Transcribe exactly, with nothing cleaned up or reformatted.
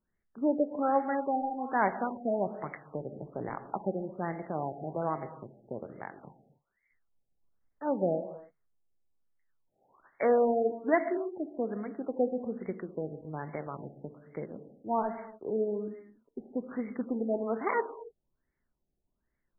Burada kalmaya devam edersem şey yapmak isterim mesela. Akademisyenlik hayatına devam etmek isterim ben de. Evet. Ee, ya film tasarımı ya da gazetecilik üzerinden devam etmek isterim. Var e, işte çizgi film olur. Her